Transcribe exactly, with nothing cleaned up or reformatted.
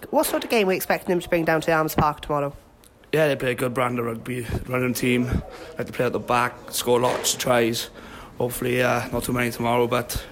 What sort of game are we expecting them to bring down to Arms Park tomorrow? Yeah, they play a good brand of rugby, running team, like to play at the back, score lots of tries. Hopefully uh, not too many tomorrow, but